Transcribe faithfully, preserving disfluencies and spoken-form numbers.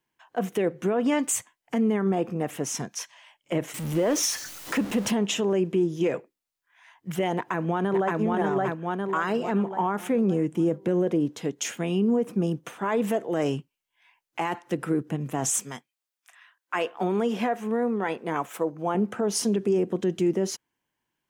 of their brilliance and their magnificence. If this could potentially be you, then I want to let I you know, let, I, wanna let, I am let, offering you the ability to train with me privately at the group investment. I only have room right now for one person to be able to do this.